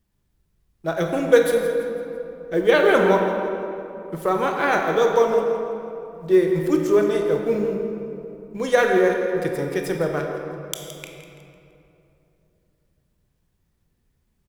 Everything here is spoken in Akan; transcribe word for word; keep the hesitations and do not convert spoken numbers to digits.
Na ehum betu awiare mmɔ mframa a ɛbɛbɔ no de mfuturo ne ehum mu yare nketenkete bɛba.